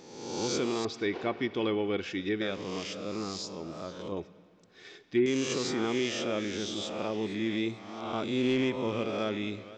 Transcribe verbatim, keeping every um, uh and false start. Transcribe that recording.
osemnástej kapitole vo verši deviatom a štrnástom takto. Tým, čo si namýšľali, že sú spravodliví a inými pohrdali,